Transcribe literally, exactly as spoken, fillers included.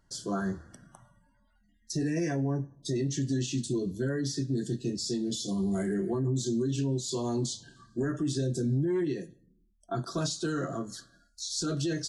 That's why today I want to introduce you to a very significant singer-songwriter, one whose original songs represent a myriad, a cluster of subjects